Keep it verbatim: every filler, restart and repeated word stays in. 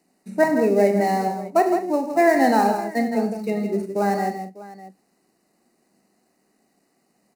friendly right now, but it will turn on us and consume this planet.